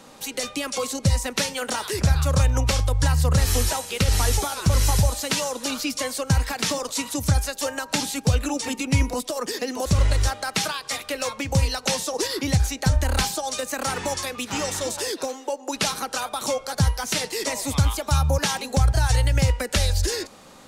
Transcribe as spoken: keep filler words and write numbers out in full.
del tiempo y su desempeño en rap. Cachorro en un corto plazo, resultado quiere palpar. Por favor señor, no insiste en sonar hardcore. Si su frase suena cursi cual groupie de un impostor. El motor de cada track es que lo vivo y la gozo. Y la excitante razón de cerrar boca envidiosos. Con bombo y caja trabajo cada cassette. Es sustancia para volar y guardar en eme pe tres.